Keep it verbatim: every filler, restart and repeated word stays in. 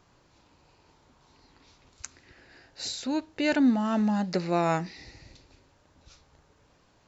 супер мама два